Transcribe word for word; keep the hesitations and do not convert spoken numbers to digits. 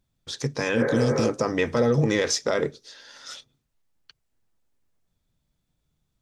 Pues que está en el currículum también para los universitarios.